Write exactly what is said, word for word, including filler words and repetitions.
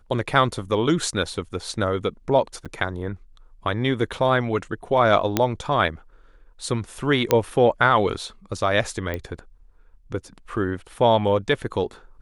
On account of the looseness of the snow that blocked the canyon, I knew the climb would require a long time, some three or four hours, as I estimated, but it proved far more difficult